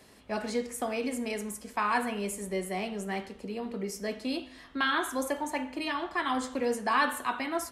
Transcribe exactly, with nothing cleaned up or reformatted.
Eu acredito que são eles mesmos que fazem esses desenhos, né, que criam tudo isso daqui, mas você consegue criar um canal de curiosidades apenas